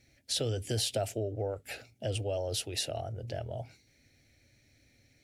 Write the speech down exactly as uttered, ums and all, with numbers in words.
so that this stuff will work as well as we saw in the demo.